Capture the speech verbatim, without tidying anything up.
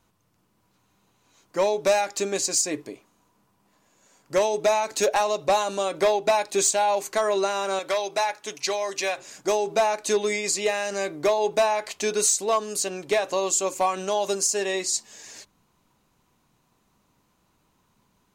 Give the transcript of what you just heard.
Go back to Mississippi. Go back to Alabama, go back to South Carolina, go back to Georgia, go back to Louisiana, go back to the slums and ghettos of our northern cities.